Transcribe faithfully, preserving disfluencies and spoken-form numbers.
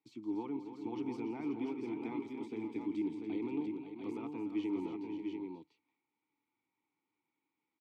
Си говорим, може би, за най-любимата ми тема през последните години, а именно пазарата на недвижими имоти.